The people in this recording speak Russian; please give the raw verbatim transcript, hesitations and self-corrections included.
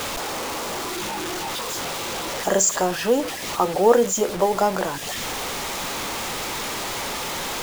Расскажи о городе Волгоград.